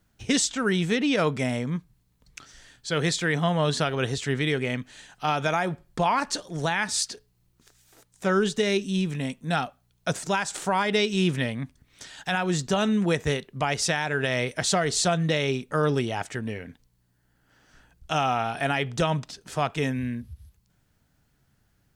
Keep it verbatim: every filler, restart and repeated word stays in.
history video game. So History Homos talk about a history video game uh, that I bought last Thursday evening. No, uh, last Friday evening. And I was done with it by Saturday. Uh, sorry, Sunday early afternoon. Uh, and I dumped fucking